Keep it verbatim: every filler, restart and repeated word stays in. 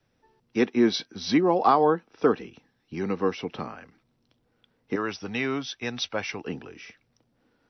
It is zero hour thirty, Universal Time. Here is the news in special English.